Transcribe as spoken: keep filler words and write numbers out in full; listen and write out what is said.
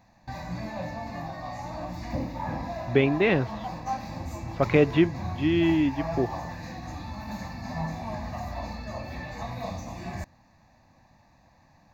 Bem denso. Só que é de, de, de porco.